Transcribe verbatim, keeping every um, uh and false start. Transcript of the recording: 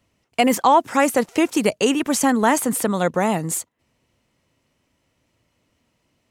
And is all priced at fifty to eighty percent less than similar brands.